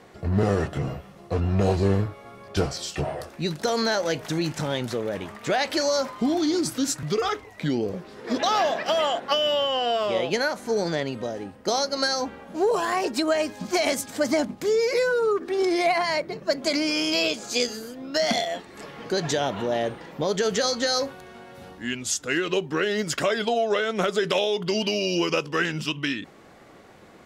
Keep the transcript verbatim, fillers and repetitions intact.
America, another Death Star. You've done that like three times already. Dracula? Who is this Dracula? Oh, oh, oh! Yeah, you're not fooling anybody. Gargamel? Why do I thirst for the blue blood for delicious birth? Good job, Vlad. Mojo Jojo? Instead of brains, Kylo Ren has a dog doo-doo where that brain should be.